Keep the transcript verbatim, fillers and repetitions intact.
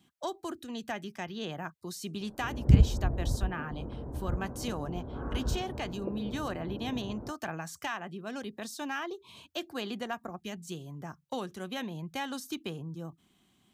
Opportunità di carriera, possibilità di crescita personale, formazione, ricerca di un migliore allineamento tra la scala di valori personali e quelli della propria azienda, oltre ovviamente allo stipendio.